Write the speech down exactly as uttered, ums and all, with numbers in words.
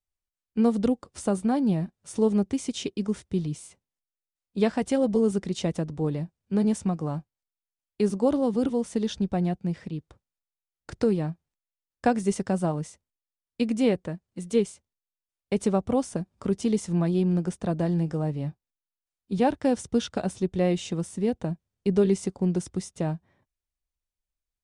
Но вдруг в сознание словно тысячи игл впились. Я хотела было закричать от боли, но не смогла. Из горла вырвался лишь непонятный хрип. Кто я? Как здесь оказалась? И где это, здесь? Эти вопросы крутились в моей многострадальной голове. Яркая вспышка ослепляющего света, и доли секунды спустя